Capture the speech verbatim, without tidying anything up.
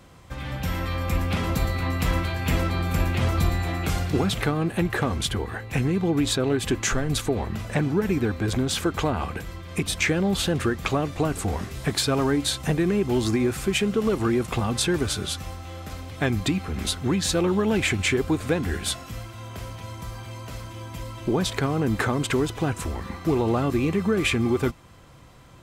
Westcon and Comstore enable resellers to transform and ready their business for cloud. Its channel-centric cloud platform accelerates and enables the efficient delivery of cloud services and deepens reseller relationship with vendors. Westcon and Comstore's platform will allow the integration with a